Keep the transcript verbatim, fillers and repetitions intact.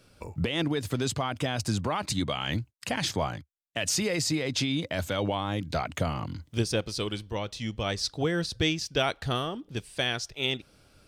Bandwidth for this podcast is brought to you by CacheFly at C A C H E F L Y dot com. This episode is brought to you by Squarespace dot com, the fast and